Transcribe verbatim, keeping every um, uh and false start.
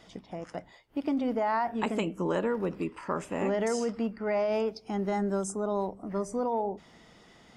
picture tape, but you can do that. You I can, think glitter would be perfect. Glitter would be great, and then those little those little